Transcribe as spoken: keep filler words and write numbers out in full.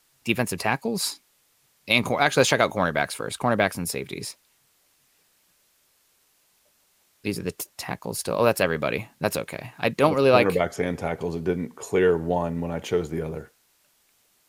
defensive tackles and cor- actually let's check out cornerbacks first. Cornerbacks and safeties. These are the t- tackles still. Oh, that's everybody. That's okay. I don't really like cornerbacks and tackles. It didn't clear one when I chose the other.